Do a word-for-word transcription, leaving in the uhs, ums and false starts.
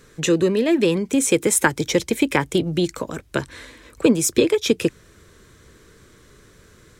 maggio duemilaventi siete stati certificati B Corp. Quindi spiegaci che